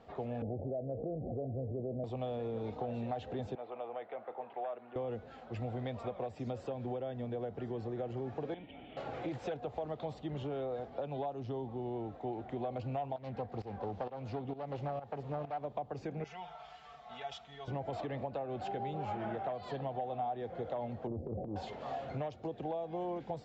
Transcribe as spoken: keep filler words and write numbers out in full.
Com velocidade na frente, podemos um jogador na zona, com mais experiência na zona do meio campo a controlar melhor os movimentos de aproximação do Aranha, onde ele é perigoso a ligar o jogo por dentro, e de certa forma conseguimos anular o jogo que o Lamas normalmente apresenta. O padrão de jogo do Lamas não, não dava para aparecer no jogo, e acho que eles não conseguiram encontrar outros caminhos e acaba por ser uma bola na área que acabam por ser felizes. Nós, por outro lado,